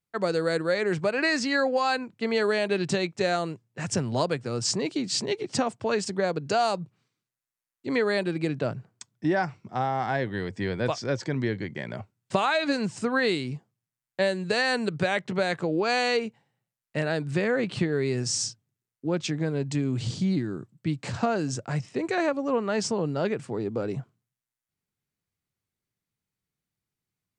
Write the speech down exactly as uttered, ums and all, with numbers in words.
by the Red Raiders, but it is year one. Give me Aranda to take down. That's in Lubbock though. Sneaky, sneaky tough place to grab a dub. Give me Aranda to get it done. Yeah, uh, I agree with you. That's, that's going to be a good game though. Five and three, and then the back to back away. And I'm very curious what you're going to do here, because I think I have a little nice little nugget for you, buddy.